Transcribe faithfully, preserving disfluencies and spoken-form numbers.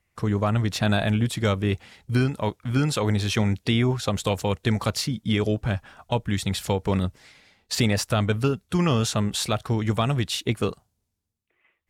Ko Jovanovic, han er analytiker ved viden og, vidensorganisationen D E O, som står for Demokrati i Europa, Oplysningsforbundet. Zenia Stampe, ved du noget, som Zlatko Jovanovic ikke ved?